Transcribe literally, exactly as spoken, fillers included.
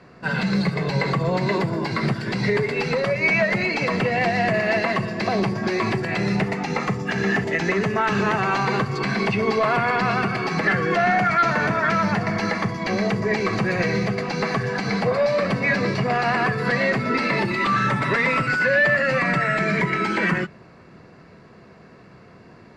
Oh, hey, yeah, yeah. Oh, baby. And in my heart, you are my love. Oh, baby. Oh, you drive me crazy.